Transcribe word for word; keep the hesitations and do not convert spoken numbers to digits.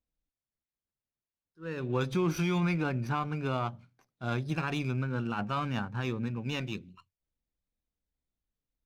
对，我就是用那个，你像那个呃，意大利的那个拉扎尼亚，它有那种面饼嘛，